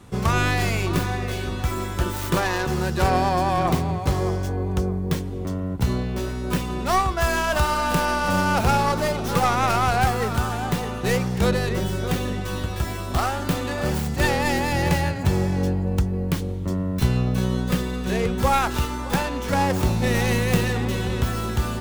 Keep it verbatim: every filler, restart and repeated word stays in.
Mine, and slam the door. No matter how they tried, they couldn't understand. They washed and dressed me